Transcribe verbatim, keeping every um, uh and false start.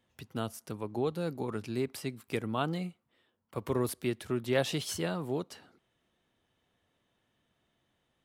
пятнадцатого года, город Лейпциг в Германии, по просьбе трудящихся, вот.